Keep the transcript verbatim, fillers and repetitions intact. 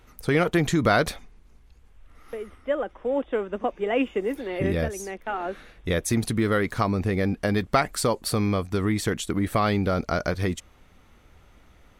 So you're not doing too bad. But it's still a quarter of the population, isn't it, who's yes. selling their cars? Yeah, it seems to be a very common thing, and, and it backs up some of the research that we find on, at H.